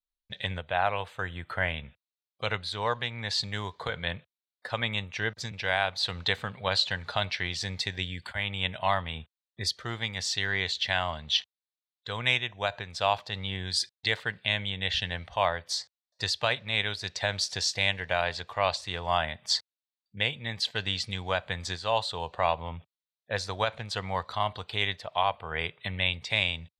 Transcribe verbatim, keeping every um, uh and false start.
in the battle for Ukraine. But absorbing this new equipment, coming in dribs and drabs from different Western countries into the Ukrainian army, is proving a serious challenge. Donated weapons often use different ammunition and parts, despite NATO's attempts to standardize across the alliance. Maintenance for these new weapons is also a problem, as the weapons are more complicated to operate and maintain